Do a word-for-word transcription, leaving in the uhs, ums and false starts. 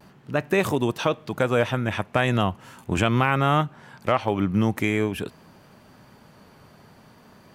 بدك تاخد وتحط وكذا يا حمي، حطينا وجمعنا، راحوا بالبنوكي وش...